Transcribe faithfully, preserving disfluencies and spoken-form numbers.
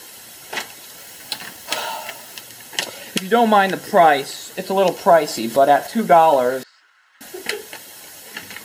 If you don't mind the price, it's a little pricey, but at two dollars,